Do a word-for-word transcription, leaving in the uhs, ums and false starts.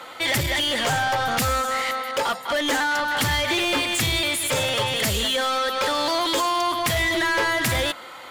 लगी हो अपना फर्ज से कहियो तू